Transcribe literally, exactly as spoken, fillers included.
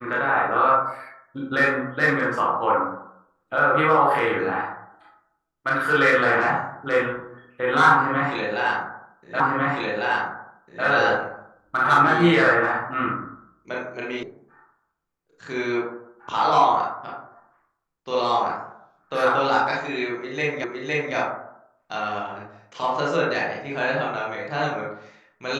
ก็ได้แล้วก็เล่นเล่นกันสองคนเออพี่ว่าโอเคอยู่นะมันคือเลนอะไรนะเลนเลนล่างใช่ไหมเลนล่างใช่ไหมเลนล่างเออมันทำหน้าที่อะไรนะอืมมันมันมีคือผารองอ่ะตัวรองอ่ะตัวตัวหลักก็คือมิเล่นกับมิเล่นกับเอ่อท็อปซะส่วนใหญ่ที่เขาได้ทำดาเมจถ้าสมมติมัน